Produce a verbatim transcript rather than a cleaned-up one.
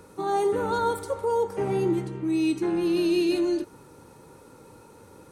I love to proclaim it redeemed.